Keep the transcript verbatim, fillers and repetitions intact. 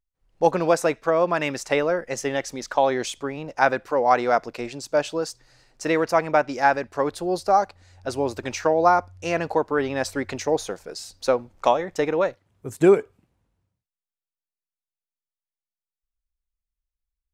Welcome to Westlake Pro. My name is Taylor, and sitting next to me is Collier Spreen, Avid Pro Audio Application Specialist. Today we're talking about the Avid Pro Tools dock, as well as the Control app, and incorporating an S three control surface. So, Collier, take it away. Let's do it.